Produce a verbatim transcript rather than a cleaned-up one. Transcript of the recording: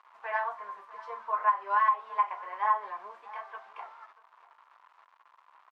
Esperamos que nos escuchen por Radio A I, la Catedral de la Música Tropical.